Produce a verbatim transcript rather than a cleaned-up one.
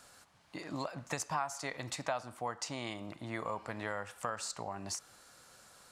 This past year, in two thousand fourteen, you opened your first store in this.